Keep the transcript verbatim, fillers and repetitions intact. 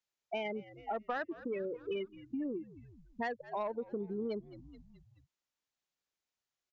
And our barbecue is huge, has all the conveniences.